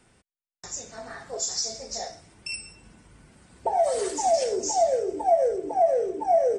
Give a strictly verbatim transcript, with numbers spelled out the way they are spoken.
健康码或小身份证。